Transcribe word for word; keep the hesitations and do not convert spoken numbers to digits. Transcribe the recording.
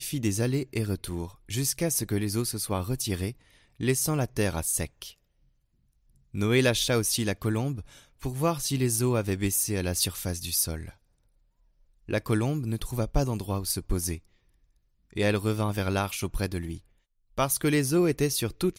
fit des allers et retours, jusqu'à ce que les eaux se soient retirées, laissant la terre à sec. Noé lâcha aussi la colombe pour voir si les eaux avaient baissé à la surface du sol. La colombe ne trouva pas d'endroit où se poser, et elle revint vers l'arche auprès de lui, parce que les eaux étaient sur toute